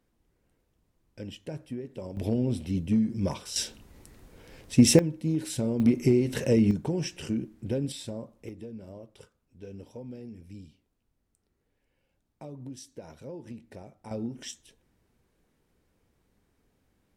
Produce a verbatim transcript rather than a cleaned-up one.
Une statuette en bronze d'Idu Mars. Si cimetière semble être ayant construit d'un sang et d'un âtre d'une romaine vie. Augusta Raurica August